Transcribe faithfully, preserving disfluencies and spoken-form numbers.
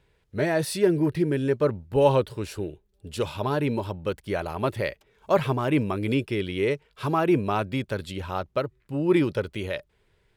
میں ایسی انگوٹھی ملنے پر بہت خوش ہوں جو ہماری محبت کی علامت ہے اور ہماری منگنی کے لیے ہماری مادی ترجیحات پر پوری اترتی ہے۔